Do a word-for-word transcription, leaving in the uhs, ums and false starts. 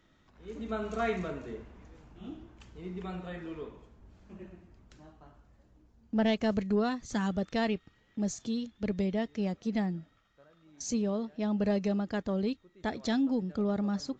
Ini dimantrain Bante. Hmm? Ini dimantrain dulu. Mereka berdua sahabat karib, meski berbeda keyakinan. Siol yang beragama Katolik tak canggung keluar masuk